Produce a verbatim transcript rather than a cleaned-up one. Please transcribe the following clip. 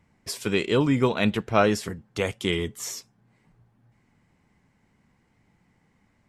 for the illegal enterprise for decades.